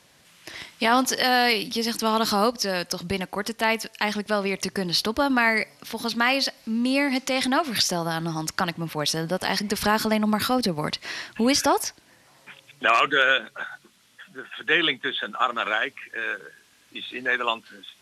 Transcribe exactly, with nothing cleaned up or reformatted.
Ja, want uh, je zegt we hadden gehoopt uh, toch binnen korte tijd eigenlijk wel weer te kunnen stoppen. Maar volgens mij is meer het tegenovergestelde aan de hand, kan ik me voorstellen. Dat eigenlijk de vraag alleen nog maar groter wordt. Hoe is dat? Nou, de, de verdeling tussen arm en rijk uh, is in Nederland